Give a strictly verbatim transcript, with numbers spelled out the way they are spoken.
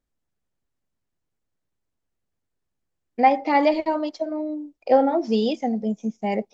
Na Itália, realmente, eu não, eu não vi, sendo bem sincera.